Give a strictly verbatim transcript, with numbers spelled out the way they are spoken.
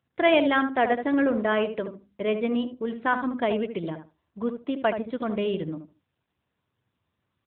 ഇത്രയെല്ലാം തടസ്സങ്ങളുണ്ടായിട്ടും രജനി ഉത്സാഹം കൈവിട്ടില്ല. ഗുസ്തി പഠിച്ചുകൊണ്ടേയിരുന്നു.